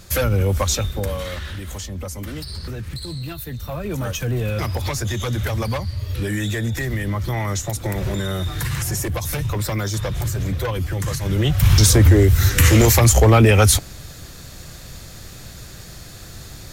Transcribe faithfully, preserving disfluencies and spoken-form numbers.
Faire et repartir pour euh, décrocher une place en demi. Vous avez plutôt bien fait le travail au match aller. Euh... L'important c'était pas de perdre là-bas. Il y a eu égalité, mais maintenant je pense qu'on on est, c'est, c'est parfait. Comme ça on a juste à prendre cette victoire et puis on passe en demi. Je sais que, que nos fans seront là, les Reds sont